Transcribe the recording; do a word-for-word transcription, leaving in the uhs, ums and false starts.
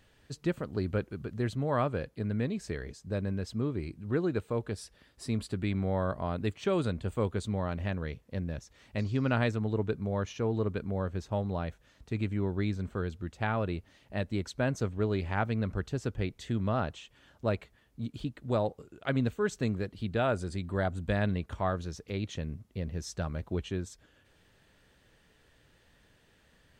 just differently, but but there's more of it in the miniseries than in this movie. Really, the focus seems to be more on, they've chosen to focus more on Henry in this and humanize him a little bit more, show a little bit more of his home life to give you a reason for his brutality at the expense of really having them participate too much. Like, he, well, I mean, the first thing that he does is he grabs Ben and he carves his H in, in his stomach, which is